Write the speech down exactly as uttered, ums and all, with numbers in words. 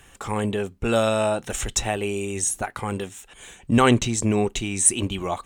kind of Blur, the Fratellis, that kind of nineties, noughties indie rock.